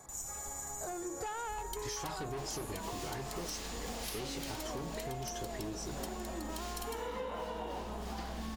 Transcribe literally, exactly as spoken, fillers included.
Die schwache Wechselwirkung beeinflusst, welche Photon-Kernmisch-Torpedos sind.